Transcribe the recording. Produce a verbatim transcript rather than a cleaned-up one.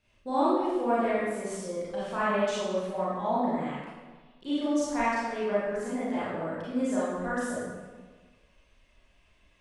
Long before there existed a financial reform almanac, Eagles practically represented that work in his own person.